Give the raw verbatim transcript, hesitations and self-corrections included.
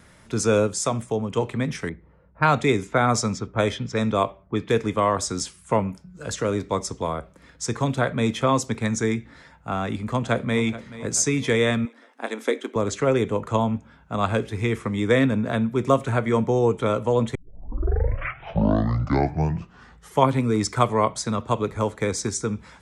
deserves some form of documentary. How did thousands of patients end up with deadly viruses from Australia's blood supply? So contact me, Charles Mackenzie. Uh, you can contact me, contact me at c j m at infected blood australia dot com, and I hope to hear from you then. And, and we'd love to have you on board, uh, volunteer. Government. Fighting these cover-ups in our public healthcare system.